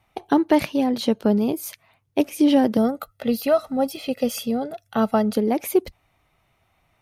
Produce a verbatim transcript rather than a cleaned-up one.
impériale japonaise exigea donc plusieurs modifications avant de l'accepter.